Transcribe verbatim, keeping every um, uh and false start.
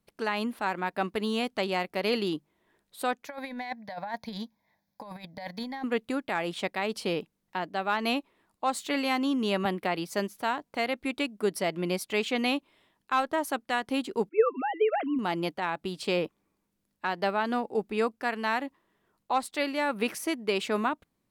Klein pharma કંપનીએ તૈયાર કરેલી સોટ્રોવિમેબ દવાથી કોવિડ દર્દીના મૃત્યુ ટાળી શકાય છે. આ દવાને ઓસ્ટ્રેલિયાની નિયમનકારી સંસ્થા થેરેપ્યુટિક ગુડ્સ એડમિનિસ્ટ્રેશને આવતા સપ્તાહથી જ ઉપયોગમાં લેવાની માન્યતા આપી છે. આ દવાનો ઉપયોગ કરનાર ઓસ્ટ્રેલિયા વિકસિત દેશોમાં